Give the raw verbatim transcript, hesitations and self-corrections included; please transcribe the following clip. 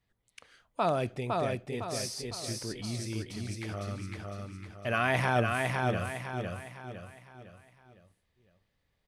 Well, I think well, that I think it's, that it's super it's easy super to easy become, to become, and I have, and I have, and I have, you know, I have, you know,